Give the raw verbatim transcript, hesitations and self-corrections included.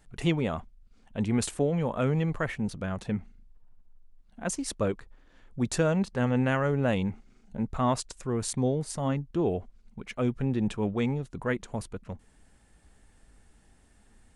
But here we are, and you must form your own impressions about him." As he spoke, we turned down a narrow lane and passed through a small side door which opened into a wing of the great hospital.